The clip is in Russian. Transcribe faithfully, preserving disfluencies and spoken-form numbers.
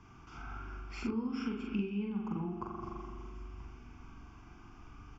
слушать ирину круг